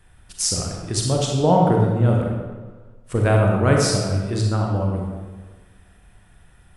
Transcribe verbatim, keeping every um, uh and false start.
side is much longer than the other, for that on the right side is not longer